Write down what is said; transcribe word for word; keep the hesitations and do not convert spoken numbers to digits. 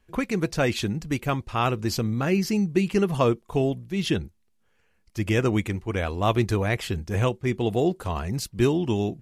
Quick invitation to become part of this amazing beacon of hope called Vision. Together we can put our love into action to help people of all kinds build or